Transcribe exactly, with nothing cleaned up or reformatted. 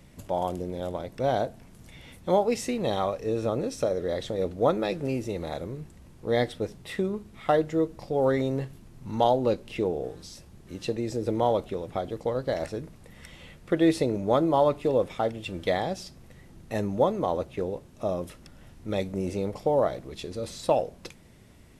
bond in there like that. And what we see now is on this side of the reaction we have one magnesium atom reacts with two hydrochlorine molecules. Each of these is a molecule of hydrochloric acid, producing one molecule of hydrogen gas and one molecule of magnesium chloride, which is a salt.